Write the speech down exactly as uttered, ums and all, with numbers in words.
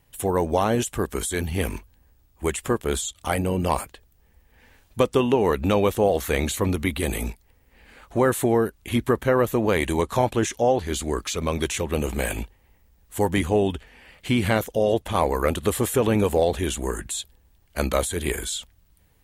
for a wise purpose in him, which purpose I know not. But the Lord knoweth all things from the beginning. Wherefore he prepareth a way to accomplish all his works among the children of men. For behold, he hath all power unto the fulfilling of all his words. And thus it is.